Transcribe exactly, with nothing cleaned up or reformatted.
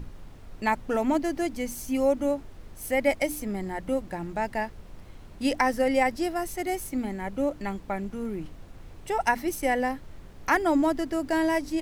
Na klomododo jesiodo sede esimenado gambaga. Yi azoliajeva sede simenado nang panduri. Jo afisiala ano mododo ganlaji